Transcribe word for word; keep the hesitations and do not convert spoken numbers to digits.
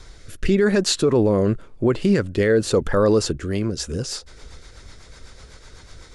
If Peter had stood alone, would he have dared so perilous a dream as this?